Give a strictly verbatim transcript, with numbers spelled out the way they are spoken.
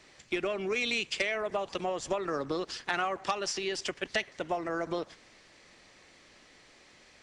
You don't really care about the most vulnerable, and our policy is to protect the vulnerable.